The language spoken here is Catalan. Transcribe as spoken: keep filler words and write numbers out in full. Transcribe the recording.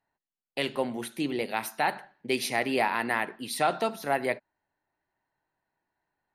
El combustible gastat deixaria anar isòtops radioactius.